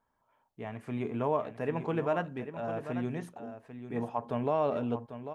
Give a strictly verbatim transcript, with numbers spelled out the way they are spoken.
يعني في اليو... اللي هو يعني في تقريبا اليو... كل اللي بلد هو تقريبا بيبقى كل في بلد اليونسكو بيبقى في بيبقوا اليونسكو حاطين لها بيبقوا ال- حاطين لها